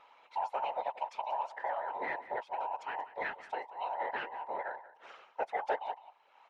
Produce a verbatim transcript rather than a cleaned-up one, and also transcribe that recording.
He's unable to continue his career in law enforcement at the time of Black State law and border. That's what they